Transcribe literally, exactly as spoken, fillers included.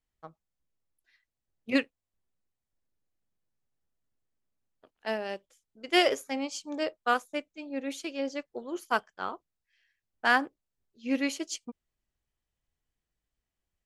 Yür Evet. Bir de senin şimdi bahsettiğin yürüyüşe gelecek olursak da ben yürüyüşe çıkma